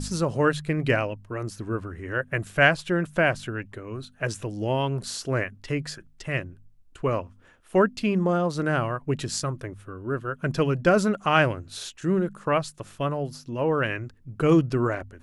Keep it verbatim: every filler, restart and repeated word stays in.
as a horse can gallop runs the river here, and faster and faster it goes as the long slant takes it ten, twelve, fourteen miles an hour, which is something for a river, until a dozen islands strewn across the funnel's lower end goad the rapid.